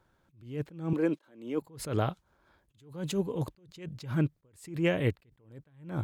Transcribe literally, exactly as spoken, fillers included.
ᱵᱷᱤᱭᱮᱛᱱᱟᱢ ᱨᱮᱱ ᱛᱷᱟᱹᱱᱤᱭᱚ ᱠᱚ ᱥᱟᱞᱟᱜ ᱡᱳᱜᱟᱡᱳᱜ ᱚᱠᱛᱚ ᱪᱮᱫ ᱡᱟᱦᱟᱱ ᱯᱟᱹᱨᱥᱤ ᱨᱮᱭᱟᱜ ᱮᱴᱠᱮᱴᱚᱬᱮ ᱛᱟᱦᱮᱱᱟ ?